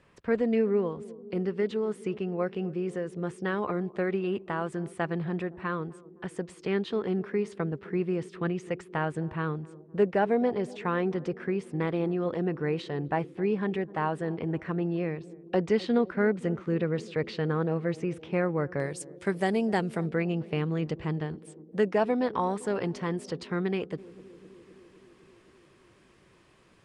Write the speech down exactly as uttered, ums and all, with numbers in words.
Per the new rules, individuals seeking working visas must now earn thirty-eight thousand seven hundred pounds, a substantial increase from the previous twenty-six thousand pounds. The government is trying to decrease net annual immigration by three hundred thousand in the coming years. Additional curbs include a restriction on overseas care workers, preventing them from bringing family dependents. The government also intends to terminate the